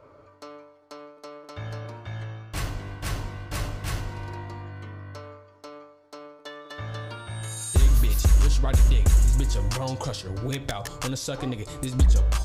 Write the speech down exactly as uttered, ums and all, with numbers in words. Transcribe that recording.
Bitch, what's right dick? This bitch a bone crusher. Whip out on a sucker nigga. This bitch a